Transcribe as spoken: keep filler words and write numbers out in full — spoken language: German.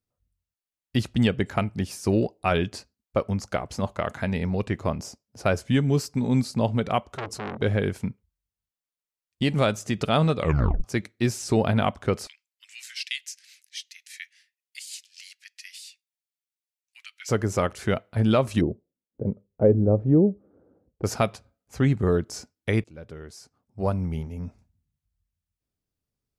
ich bin ja bekanntlich so alt, bei uns gab es noch gar keine Emoticons. Das heißt, wir mussten uns noch mit Abkürzungen behelfen. Jedenfalls, die dreihundertachtzig ist so eine Abkürzung. Und wofür steht's? Steht für Ich liebe dich. Oder besser gesagt für I love you. Denn I love you, das hat three words, eight letters, one meaning.